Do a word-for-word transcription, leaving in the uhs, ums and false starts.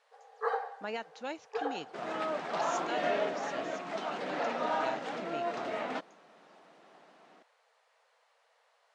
Mae adwaith cemegol wastad yn broses sy'n cyflwyno dilyniad cemegol.